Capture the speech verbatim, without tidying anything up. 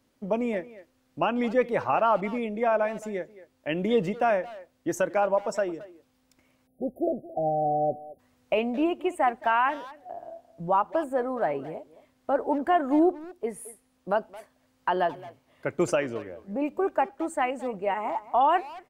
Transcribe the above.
बनी है। मान लीजिए कि हारा अभी भी इंडिया अलायंस ही है, एनडीए जीता है, ये सरकार वापस आई है। देखिए एनडीए की सरकार वापस जरूर आई है, पर उनका रूप इस वक्त अलग है, कट्टू साइज हो गया, बिल्कुल कट्टू साइज हो गया है। और